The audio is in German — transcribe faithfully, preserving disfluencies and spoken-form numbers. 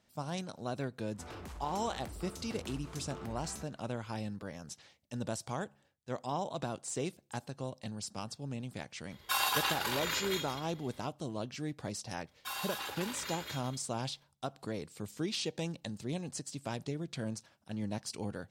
fine leather goods, all at fifty to eighty percent less than other high-end brands. And the best part? They're all about safe, ethical, and responsible manufacturing. Get that luxury vibe without the luxury price tag. Hit up quince.com slash upgrade for free shipping and three sixty-five day returns on your next order.